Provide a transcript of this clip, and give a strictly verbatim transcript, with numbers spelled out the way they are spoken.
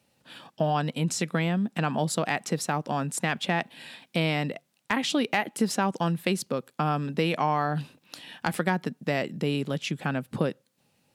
on Instagram, and I'm also at Tiff South on Snapchat, and actually at Tiff South on Facebook. Um, they are, I forgot that, that they let you kind of put